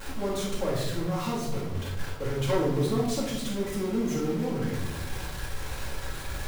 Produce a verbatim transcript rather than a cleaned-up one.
once or twice to her husband, but her tone was not such as to make the illusion annoying.